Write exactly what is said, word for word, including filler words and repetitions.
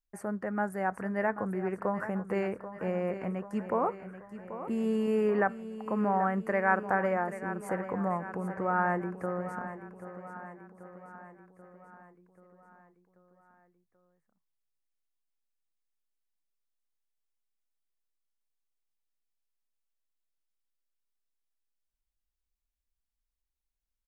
son temas de aprender a convivir con gente eh, en equipo y la, como entregar tareas y ser como puntual y todo eso.